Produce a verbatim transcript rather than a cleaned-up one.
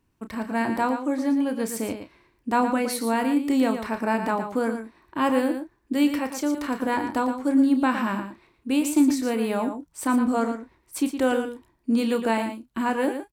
थाग्रा दाउफोरजों लोगोसे दावबायस'आरि दैयाव थाग्रा दाउफोर आरो दै खाथियाव थाग्रा दाउफोरनि बाहा, बे सेंक्सुवेरियाव सांभर, चीतल, नीलगाय आरो